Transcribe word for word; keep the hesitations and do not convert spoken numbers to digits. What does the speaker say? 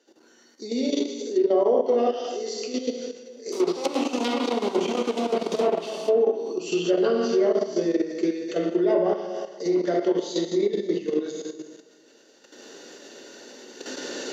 E a otra es que estamos hablando bajo sus ganancias de, que calculaba en catorce mil millones de